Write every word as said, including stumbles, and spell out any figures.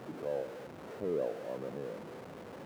we call tail on the hand.